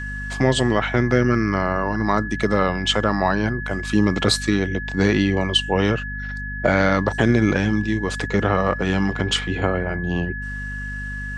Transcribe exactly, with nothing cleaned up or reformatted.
في معظم الأحيان دايما آه، وأنا معدي كده من شارع معين كان في مدرستي الابتدائي وأنا صغير. أه بحن الأيام دي وبفتكرها أيام ما كانش فيها يعني